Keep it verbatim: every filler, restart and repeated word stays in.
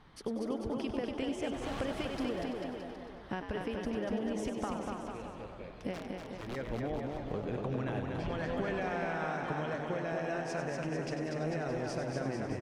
Um grupo que pertence à prefeitura, à prefeitura municipal. É, é. Sería como comunal. Como la escuela, como la escuela de danza de aquí de Chañar Ladeado, exactamente.